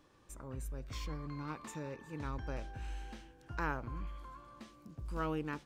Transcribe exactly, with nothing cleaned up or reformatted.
I always like sure not to, you know, but um, growing up